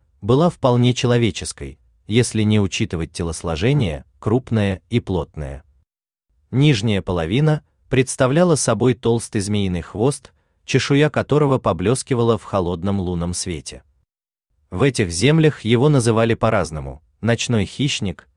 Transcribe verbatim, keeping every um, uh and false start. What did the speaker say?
была вполне человеческой, если не учитывать телосложение, крупное и плотное. Нижняя половина представляла собой толстый змеиный хвост, чешуя которого поблескивала в холодном лунном свете. В этих землях его называли по-разному: ночной хищник,